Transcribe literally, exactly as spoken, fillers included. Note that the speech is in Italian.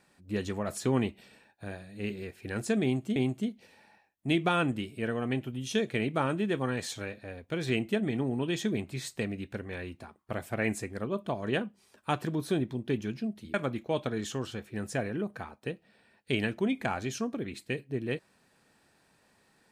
di agevolazioni eh, e, e finanziamenti. Nei bandi, il regolamento dice che nei bandi devono essere eh, presenti almeno uno dei seguenti sistemi di premialità: preferenza in graduatoria, attribuzione di punteggio aggiuntivo, riserva di quota delle risorse finanziarie allocate, e in alcuni casi sono previste delle